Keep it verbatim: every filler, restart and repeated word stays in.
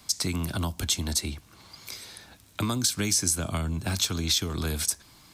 an opportunity. Amongst races that are naturally short-lived,